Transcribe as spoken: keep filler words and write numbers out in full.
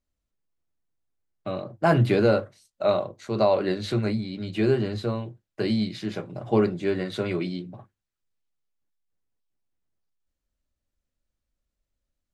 嗯，那你觉得，呃，说到人生的意义，你觉得人生的意义是什么呢？或者你觉得人生有意义吗？